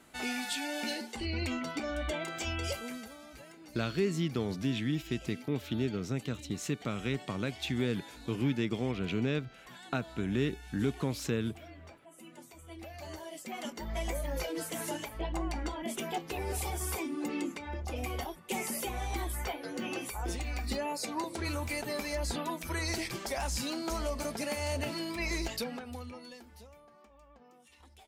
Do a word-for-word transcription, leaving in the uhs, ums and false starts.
La résidence des Juifs était confinée dans un quartier séparé par l'actuelle rue des Granges à Genève, appelée le Cancel.